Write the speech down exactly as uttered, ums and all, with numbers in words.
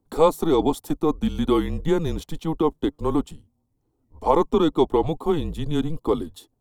ଖାସ୍‌ରେ ଅବସ୍ଥିତ ଦିଲ୍ଲୀର Indian institute of technology ଭାରତର ଏକ ପ୍ରମୁଖ ଇଞ୍ଜିନିୟରିଂ କଲେଜ।